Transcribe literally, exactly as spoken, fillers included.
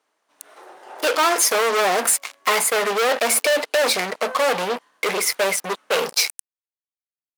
He also works as a real estate agent according to his Facebook page.